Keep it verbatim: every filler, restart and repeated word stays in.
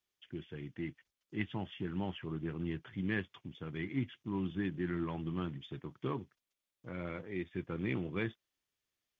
que ça a été essentiellement sur le dernier trimestre où ça avait explosé dès le lendemain du sept octobre. Euh, et cette année, on reste